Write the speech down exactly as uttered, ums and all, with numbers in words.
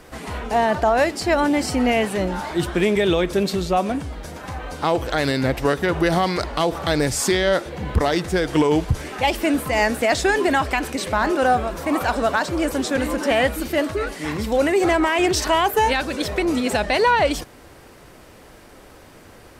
Äh, Deutsche und Chinesen. Ich bringe Leute zusammen. Auch eine Networker. Wir haben auch eine sehr breite Globe. Ja, ich finde es ähm, sehr schön, bin auch ganz gespannt oder finde es auch überraschend, hier so ein schönes Hotel zu finden. Mhm. Ich wohne nämlich in der Marienstraße. Ja gut, ich bin die Isabella. Ich